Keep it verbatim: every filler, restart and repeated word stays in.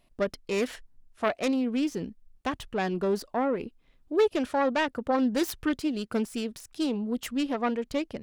But if, for any reason, that plan goes awry, we can fall back upon this prettily conceived scheme which we have undertaken.